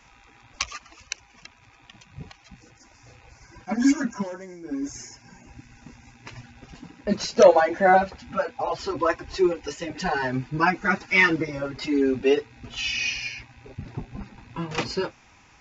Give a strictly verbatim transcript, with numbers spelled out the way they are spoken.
I'm just recording this. It's still Minecraft, but also Black Ops two at the same time. Minecraft and B O two, bitch. Oh, what's up?